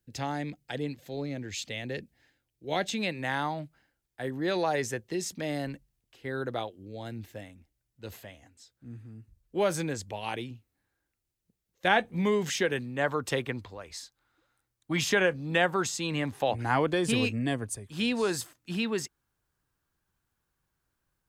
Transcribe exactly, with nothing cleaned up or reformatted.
time, I didn't fully understand it. Watching it now, I realized that this man cared about one thing, the fans. Mm-hmm. Wasn't his body. That move should have never taken place. We should have never seen him fall. Nowadays, he, it would never take place. He was, he was